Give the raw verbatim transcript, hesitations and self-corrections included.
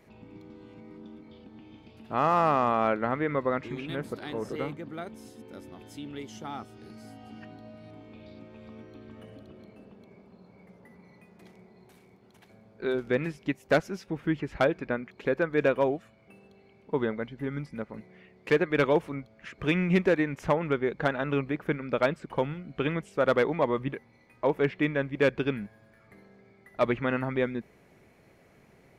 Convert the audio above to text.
Ah, da haben wir ihm aber ganz schön du schnell vertraut, oder? Ein Sägeblatt, das noch ziemlich scharf ist. Äh, wenn es jetzt das ist, wofür ich es halte, dann klettern wir darauf. Oh, wir haben ganz schön viele Münzen davon. Klettern wir darauf und springen hinter den Zaun, weil wir keinen anderen Weg finden, um da reinzukommen. Bringen uns zwar dabei um, aber wieder auferstehen dann wieder drin. Aber ich meine, dann haben wir eine